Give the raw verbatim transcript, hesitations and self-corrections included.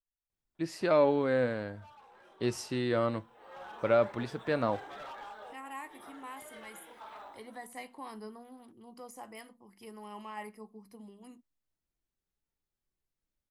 policial é, esse ano para Polícia Penal. Caraca, que massa, mas ele vai sair quando? Eu não, não tô sabendo porque não é uma área que eu curto muito.